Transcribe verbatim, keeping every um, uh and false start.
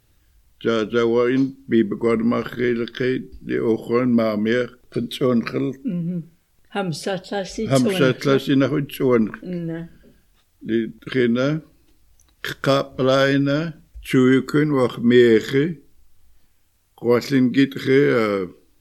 Jajawain bibigod makrilke de ochon mamer pensionkel. Hamsatlasi Hamsatlasi na hutsonk. Die beginnen kapleinen, tjuiken, wat meer. Kwasling gitre